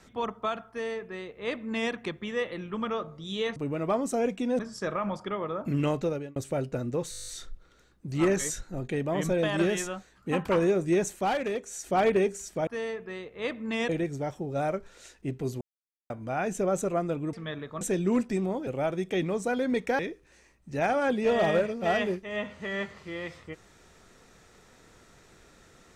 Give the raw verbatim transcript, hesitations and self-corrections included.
por parte de Ebner, que pide el número diez. Pues bueno, vamos a ver quién es. Cerramos, creo, ¿verdad? No, todavía nos faltan dos. diez, ok, okay, vamos Bien a ver el diez. Bien perdidos, diez. Firex, Firex, Firex de Ebner. Firex va a jugar y pues va y se va cerrando el grupo. Es el último de Rárdica y no sale M K. ¿eh? Ya valió, a ver, vale.